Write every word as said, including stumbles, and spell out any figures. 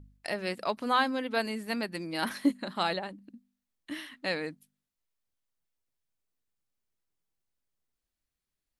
Evet, Oppenheimer'ı ben izlemedim ya halen. Evet.